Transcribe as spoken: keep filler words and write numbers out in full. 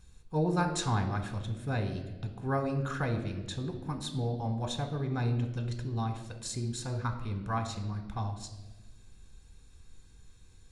All that time I felt a vague, a growing craving to look once more on whatever remained of the little life that seemed so happy and bright in my past.